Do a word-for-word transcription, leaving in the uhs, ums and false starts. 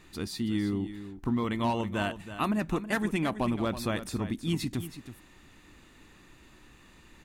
I see you promoting all of that. I'm going to put everything up on the website so it'll be easy to